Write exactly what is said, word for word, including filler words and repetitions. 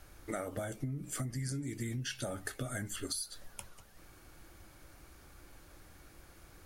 Arbeiten von diesen Ideen stark beeinflusst.